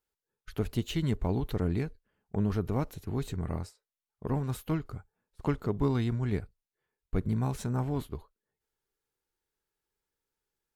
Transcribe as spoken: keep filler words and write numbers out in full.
что в течение полутора лет он уже двадцать восемь раз, ровно столько, сколько было ему лет, поднимался на воздух